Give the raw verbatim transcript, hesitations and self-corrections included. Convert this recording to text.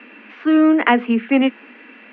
Soon as he finished